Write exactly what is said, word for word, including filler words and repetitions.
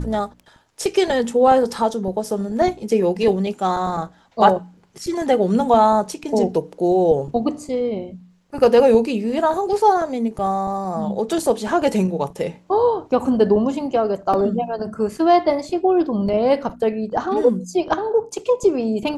그냥 치킨을 좋아해서 자주 먹었었는데 이제 여기 오니까 어, 맛있는 데가 없는 거야. 어, 치킨집도 없고. 어, 그치. 그러니까 내가 여기 유일한 한국 사람이니까 음. 어쩔 수 없이 하게 된 것 같아. 야, 근데 너무 신기하겠다. 음, 왜냐면은 그 스웨덴 시골 동네에 갑자기 음. 한국식, 한국 치킨집이